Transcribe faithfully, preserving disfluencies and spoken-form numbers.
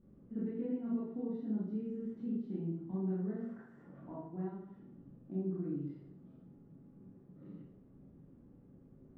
The beginning of a portion of Jesus' teaching on the risks of wealth and greed.